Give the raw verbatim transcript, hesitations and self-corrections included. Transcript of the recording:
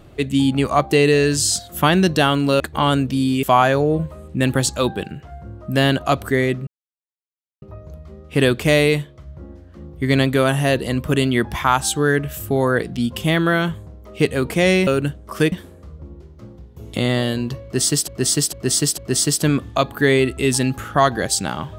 The new update is find the download on the file, and then press open. Then upgrade. Hit OK. You're gonna go ahead and put in your password for the camera. Hit OK. Load. Click. And the system, the system, the system, the system upgrade is in progress now.